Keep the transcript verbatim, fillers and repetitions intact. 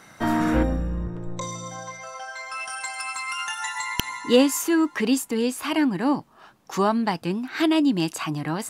예수 그리스도의 사랑으로 구원받은 하나님의 자녀로